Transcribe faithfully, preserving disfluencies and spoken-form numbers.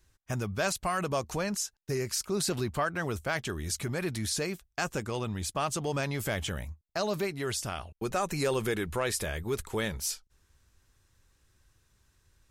And the best part about Quince, they exclusively partner with factories committed to safe, ethical, and responsible manufacturing. Elevate your style without the elevated price tag with Quince.